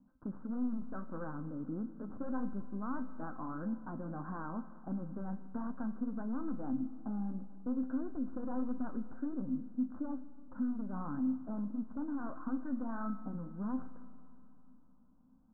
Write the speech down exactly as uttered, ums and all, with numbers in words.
To swing himself around, maybe, but should I dislodge that arm, I don't know how, and advance back on Kiriyama then? And it was crazy, so I was not retreating. He just turned it on, and he somehow hunkered down and rushed